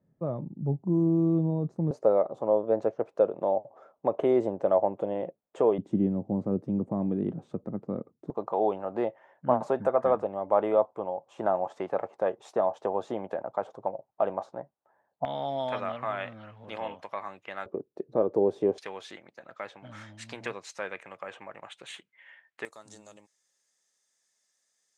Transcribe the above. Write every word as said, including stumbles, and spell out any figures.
まあ、僕の勤めてたそのベンチャーキャピタルの、まあ、経営陣というのは本当に超一流のコンサルティングファームでいらっしゃった方とかが多いので、まあ、そういった方々にはバリューアップの指南をしていただきたい、視点をしてほしいみたいな会社とかもありますね。あただ、はい、日本とか関係なくって、ただ投資をしてほしいみたいな会社も、資金調達したいだけの会社もありましたし、という感じになります。